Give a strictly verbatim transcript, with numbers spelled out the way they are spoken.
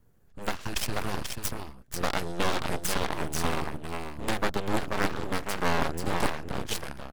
و حشرات و الله تعالی نود و نه برنامه را نگه داشتند.